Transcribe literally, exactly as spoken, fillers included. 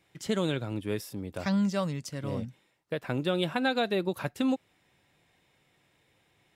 일체론을 강조했습니다. 당정 일체론. 네. 그러니까 당정이 하나가 되고 같은 목